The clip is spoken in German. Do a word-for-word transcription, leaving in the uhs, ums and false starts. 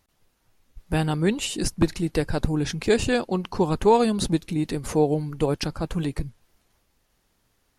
Werner Münch ist Mitglied der Katholischen Kirche und Kuratoriumsmitglied im Forum Deutscher Katholiken.